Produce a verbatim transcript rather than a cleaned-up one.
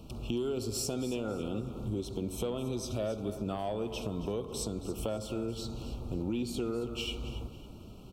Here is a seminarian who has been filling his head with knowledge from books and professors and research